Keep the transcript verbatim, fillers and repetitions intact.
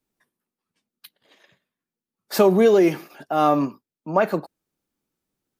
So really, um, Michael